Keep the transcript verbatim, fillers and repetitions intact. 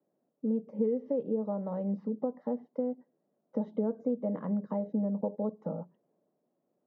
Mit Hilfe ihrer neuen Superkräfte zerstört sie den angreifenden Roboter.